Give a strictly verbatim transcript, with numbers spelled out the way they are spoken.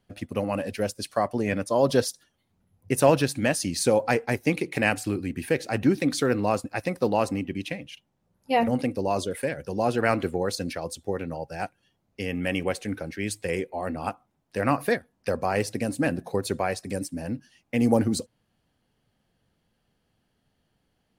people don't want to address this properly. And it's all just, it's all just messy. So I, I think it can absolutely be fixed. I do think certain laws, I think the laws need to be changed. Yeah. I don't think the laws are fair. The laws around divorce and child support and all that in many Western countries, they are not, they're not fair. They're biased against men. The courts are biased against men. Anyone who's